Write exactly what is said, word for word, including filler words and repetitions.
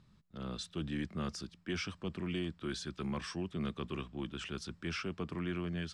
сто девятнадцать пеших патрулей, то есть это маршруты, на которых будет осуществляться пешее патрулирование